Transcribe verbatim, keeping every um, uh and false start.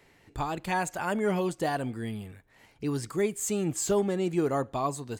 Podcast. I'm your host, Adam Green. It was great seeing so many of you at Art Basel this